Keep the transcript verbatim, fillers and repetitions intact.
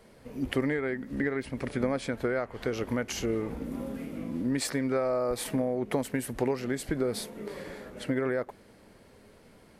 Turnira, igrali smo protiv domaćina, to je jako težak meč. Mislim da smo u tom smislu položili ispit, da smo igrali jako